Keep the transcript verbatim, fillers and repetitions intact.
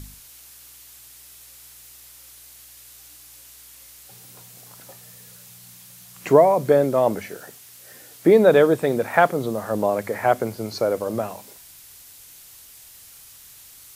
Draw a bend embouchure, being that everything that happens in the harmonica happens inside of our mouth.